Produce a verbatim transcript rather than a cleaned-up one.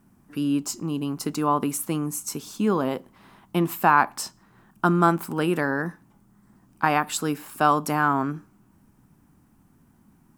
beat, needing to do all these things to heal it. In fact, a month later, I actually fell down